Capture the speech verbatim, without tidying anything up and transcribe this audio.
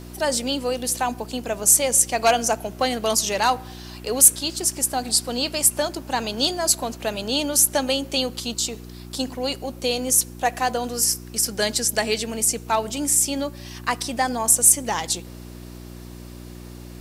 Atrás de mim, vou ilustrar um pouquinho para vocês, que agora nos acompanham no Balanço Geral, os kits que estão aqui disponíveis, tanto para meninas quanto para meninos. Também tem o kit que inclui o tênis para cada um dos estudantes da rede municipal de ensino aqui da nossa cidade.